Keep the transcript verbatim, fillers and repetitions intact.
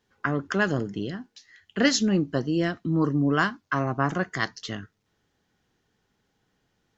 Al clar del dia, res no impedia mormolar a la barra Katja.